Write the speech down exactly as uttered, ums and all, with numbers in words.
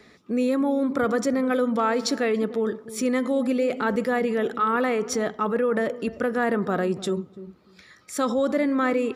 നിയമവും പ്രവചനങ്ങളും വായിച്ചു കഴിഞ്ഞപ്പോൾ സിനഗോഗിലെ അധികാരികൾ ആളയച്ച് അവരോട് ഇപ്രകാരം പറയിച്ചു: സഹോദരന്മാരെ,